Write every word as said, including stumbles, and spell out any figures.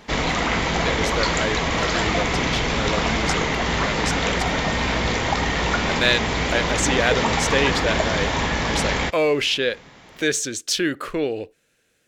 it was that I, I really love teaching and I love music. That was, that was kind of my and then I, I see Adam on stage that night. I was like, oh shit, this is too cool.